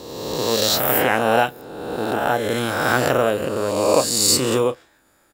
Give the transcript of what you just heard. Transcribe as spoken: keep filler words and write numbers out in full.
fiican wada dulqaad badan yahay waxaan ka rabaa si joogo